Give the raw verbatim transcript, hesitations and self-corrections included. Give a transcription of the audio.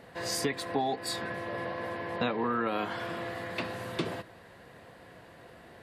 six bolts that were uh,